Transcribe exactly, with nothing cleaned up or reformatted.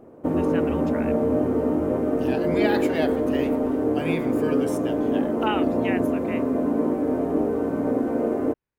the Seminole tribe. Yeah, and we actually have to take an even further step back. Oh, yes, okay.